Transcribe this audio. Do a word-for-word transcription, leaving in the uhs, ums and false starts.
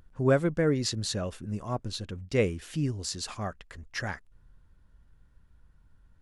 Whoever buries himself in the opposite of day feels his heart contract.